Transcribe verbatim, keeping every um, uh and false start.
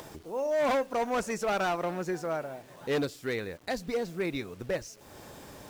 Oh, promosi suara, promosi suara. In Australia, S B S Radio, the best.